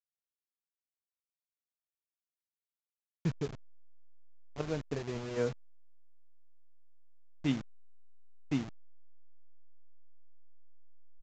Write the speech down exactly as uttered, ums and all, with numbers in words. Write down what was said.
Algo entretenido. Sí, sí.